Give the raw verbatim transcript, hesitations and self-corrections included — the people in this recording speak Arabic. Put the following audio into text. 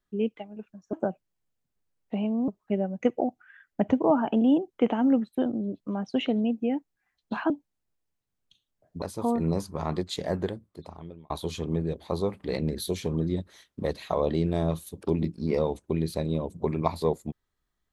ليه بتعملوا في نفسكم؟ فاهمني كده؟ ما تبقوا ما تبقوا عاقلين تتعاملوا بالسو... مع السوشيال ميديا بحد للأسف خالص. الناس ما عادتش قادرة تتعامل مع السوشيال ميديا بحذر، لأن السوشيال ميديا بقت حوالينا في كل دقيقة وفي كل ثانية وفي كل لحظة وفي